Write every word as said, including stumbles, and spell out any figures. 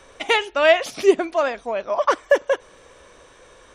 Esto es tiempo de juego.